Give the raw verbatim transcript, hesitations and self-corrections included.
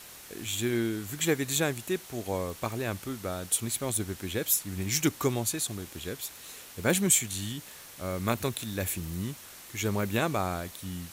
je, vu que je l'avais déjà invité pour euh, parler un peu bah, de son expérience de B P J E P S, il venait juste de commencer son B P J E P S, et bah, je me suis dit, euh, maintenant qu'il l'a fini, que j'aimerais bien bah, qu'il